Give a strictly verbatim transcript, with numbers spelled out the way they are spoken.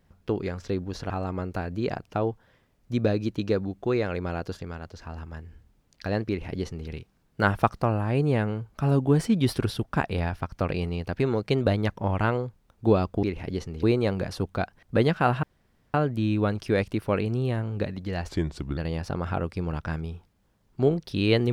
tuh yang seribu halaman tadi atau dibagi tiga buku yang lima ratus lima ratus halaman. Kalian pilih aja sendiri. Nah, faktor lain yang kalau gue sih justru suka ya faktor ini, tapi mungkin banyak orang gue aku pilih aja sendiri yang gak suka. Banyak hal-hal di one Q eighty-four ini yang gak dijelasin sebenarnya sama Haruki Murakami. Mungkin